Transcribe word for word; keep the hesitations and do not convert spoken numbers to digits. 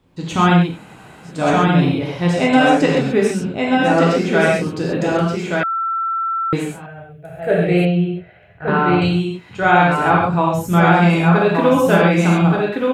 to try and in those situations, in those situations, adultery trades could be could be drugs, alcohol, smoking, but it could also be some, but it could